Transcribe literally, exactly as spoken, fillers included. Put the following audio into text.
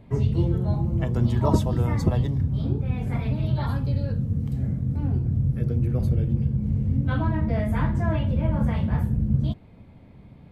Elle donne du lore sur, le, sur la ville. Elle donne du lore sur la ville.